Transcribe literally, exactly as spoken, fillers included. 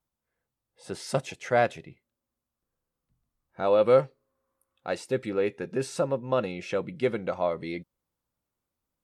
This is such a tragedy. However, I stipulate that this sum of money shall be given to Harvey